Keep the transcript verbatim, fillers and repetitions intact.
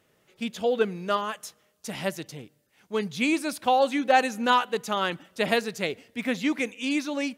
He told him not to hesitate. When Jesus calls you, that is not the time to hesitate, because you can easily